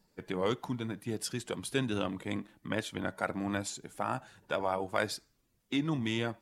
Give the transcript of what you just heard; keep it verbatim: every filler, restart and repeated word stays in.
at det var jo ikke kun den her, de her triste omstændigheder omkring matchvinder Carmonas far. Der var jo faktisk endnu mere